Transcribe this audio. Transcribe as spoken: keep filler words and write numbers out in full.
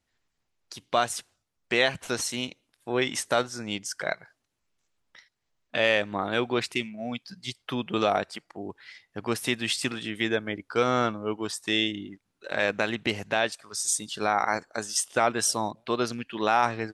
que passe perto assim foi Estados Unidos, cara. É, mano, eu gostei muito de tudo lá. Tipo, eu gostei do estilo de vida americano, eu gostei, é, da liberdade que você sente lá. A- As estradas são todas muito largas,